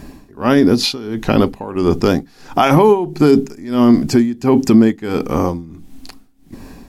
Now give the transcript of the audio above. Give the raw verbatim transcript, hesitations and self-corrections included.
right? That's uh, kind of part of the thing. I hope that, you know, to, you hope to make a, um,